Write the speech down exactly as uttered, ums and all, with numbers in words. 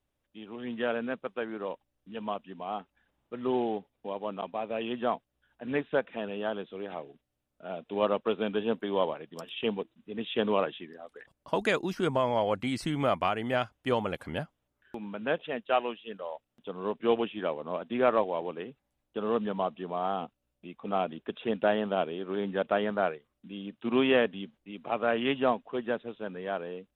ဒီရိုဟင်ဂျာတွေနဲ့ပတ်သက်ပြီးတော့မြန်မာပြည်မှာဘလို့ဟိုဘောနော်ဘာသာရေးကြောင့်အနှိမ့်ဆက်ခံရရလဲဆိုတဲ့ဟာကိုအဲသူကတော့ presentation ပေးသွားပါတယ်ဒီမှာရှင်းဖို့ဒီနေ့ရှင်းသွားတာရှိတယ်ဟုတ်ကဲ့ဟုတ်ကဲ့ဦးရွှေမောင်ကဒီအစည်းအဝေးမှာဘာတွေများပြောမလဲခင်ဗျာမနေ့ကကြားလို့ရှိရင်တော့ကျွန်တော်တို့ပြောဖို့ရှိတာပေါ့နော်အဓိကတော့ဟိုပါလေကျွန်တော်တို့မြန်မာပြည်မှာဒီခုနဒီကချင်တိုင်းရင်းသားတွေရိုဟင်ဂျာတိုင်းရင်းသားတွေဒီသူတို့ရဲ့ဒီဒီဘာသာရေးကြောင့်ခွဲခြားဆက်ဆံနေရတယ်